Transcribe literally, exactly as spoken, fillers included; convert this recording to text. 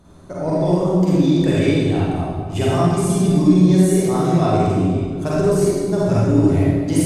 और औरों के लिए कहे यहाँ किसी भी बुरी नीयत से आने वाले के लिए खतरों से इतना भरपूर है